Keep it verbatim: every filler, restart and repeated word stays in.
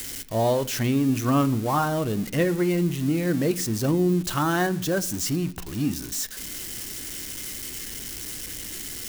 All trains run wild and every engineer makes his own time just as he pleases.